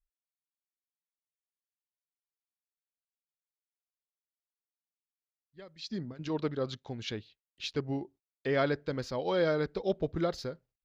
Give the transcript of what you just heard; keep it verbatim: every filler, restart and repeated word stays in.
Ya bir şey diyeyim mi? Bence orada birazcık konu şey. İşte bu eyalette mesela o eyalette o popülerse